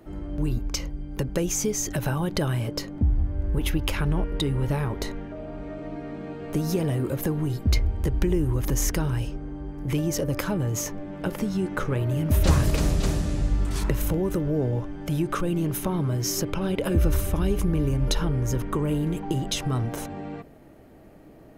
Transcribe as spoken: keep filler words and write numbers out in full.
Wheat, the basis of our diet, which we cannot do without. The yellow of the wheat, the blue of the sky. These are the colours of the Ukrainian flag. Before the war, the Ukrainian farmers supplied over five million tons of grain each month.